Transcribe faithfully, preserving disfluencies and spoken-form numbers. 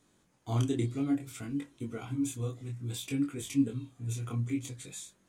On the diplomatic front, Ibrahim's work with Western Christendom was a complete success.